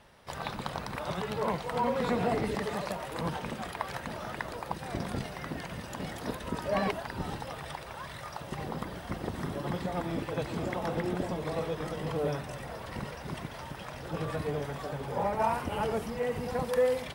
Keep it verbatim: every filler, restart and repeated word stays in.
Uwaga, albo diciotto